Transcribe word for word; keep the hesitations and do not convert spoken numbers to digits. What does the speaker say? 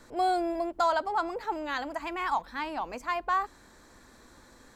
มึงมึงโตแล้วป่ะวะมึงทำงานแล้วมึงจะให้แม่ออกให้หรอไม่ใช่ป่ะ